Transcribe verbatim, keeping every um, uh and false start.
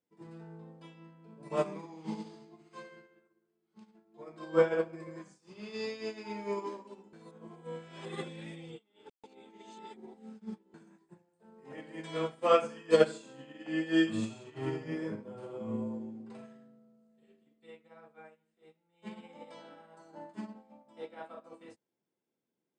uma luz, quando era um nenenzinho, ele não fazia xixi, não. Ele pegava a enfermeira, pegava a professora.